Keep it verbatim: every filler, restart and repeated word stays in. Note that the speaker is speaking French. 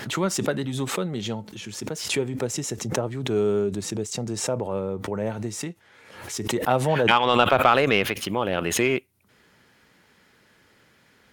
Tu vois, c'est pas des lusophones, mais j'ai, je sais pas si tu as vu passer cette interview de, de Sébastien Desabre pour la R D C. C'était avant la. Ah, on n'en a pas parlé, mais effectivement, la R D C.